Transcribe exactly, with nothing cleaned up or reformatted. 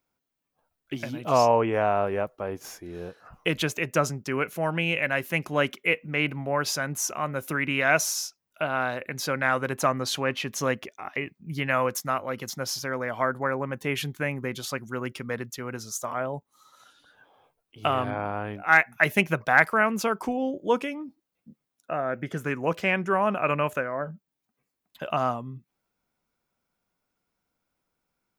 Just, oh yeah, yep, I see it. It just it doesn't do it for me, and I think like it made more sense on the three D S, uh, and so now that it's on the Switch, it's like I, you know, it's not like it's necessarily a hardware limitation thing. They just like really committed to it as a style. Yeah, um, I I think the backgrounds are cool looking, uh, because they look hand drawn. I don't know if they are. Um.